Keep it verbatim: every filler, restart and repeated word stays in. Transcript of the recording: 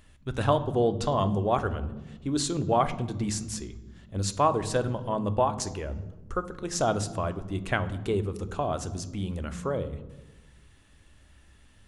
With the help of old Tom, the waterman, he was soon washed into decency, and his father set him on the box again, perfectly satisfied with the account he gave of the cause of his being in a fray.